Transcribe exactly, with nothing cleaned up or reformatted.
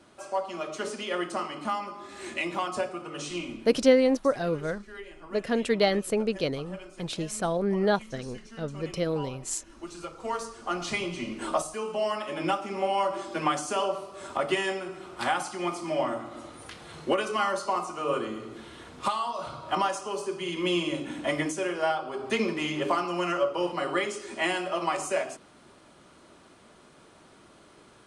sparking electricity every time we come in contact with the machine. The cotillions were over, the country dancing beginning, and she saw nothing of the Tilneys. Which is, of course, unchanging. A stillborn and nothing more than myself. Again, I ask you once more, what is my responsibility? How am I supposed to be me and consider that with dignity if I'm the winner of both my race and of my sex?